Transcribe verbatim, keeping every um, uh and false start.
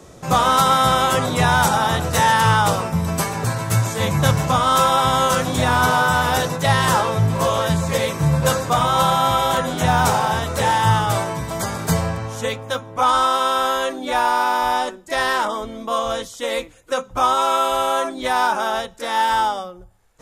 Barnyard down, shake the barnyard down, boys, shake the barnyard down, shake the barnyard down, boys, shake the barnyard down.